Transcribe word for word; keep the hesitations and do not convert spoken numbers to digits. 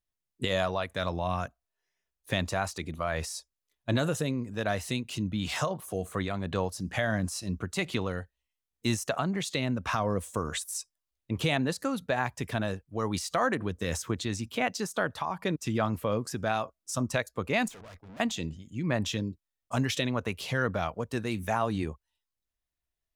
Yeah, I like that a lot. Fantastic advice. Another thing that I think can be helpful for young adults and parents in particular is to understand the power of firsts. And Cam, this goes back to kind of where we started with this, which is you can't just start talking to young folks about some textbook answer. Like we mentioned, you mentioned understanding what they care about. What do they value?